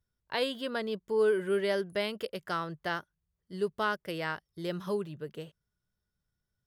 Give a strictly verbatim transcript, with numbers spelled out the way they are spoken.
ꯑꯩꯒꯤ Manipur rural bank ꯑꯦꯀꯥꯎꯟꯠꯇ ꯂꯨꯄꯥ ꯀꯌꯥ ꯂꯦꯝꯍꯧꯔꯤꯕꯒꯦ?